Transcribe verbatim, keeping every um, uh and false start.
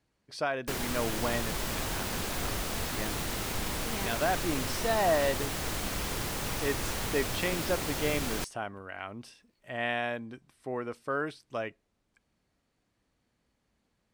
excited that we know when it's going to happen again. Yeah. Now that being said, it's they've changed up the game this time around, and for the first like